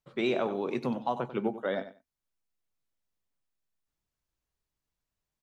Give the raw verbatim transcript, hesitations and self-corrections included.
في ايه او ايه طموحاتك لبكره يعني؟